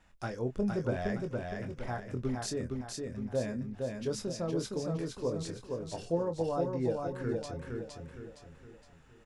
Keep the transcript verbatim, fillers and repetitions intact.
I opened the I bag, opened the bag and packed the boots in, boots in, and then, and then just as I was going to close it, a horrible idea occurred to me.